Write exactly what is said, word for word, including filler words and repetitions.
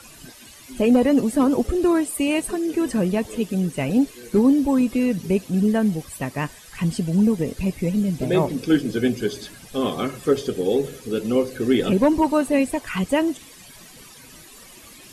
자, 이날은 우선 오픈도어스의 선교 전략 책임자인 론 보이드 맥밀런 목사가 감시 목록을 발표했는데요. 앨범 보고서에서 가장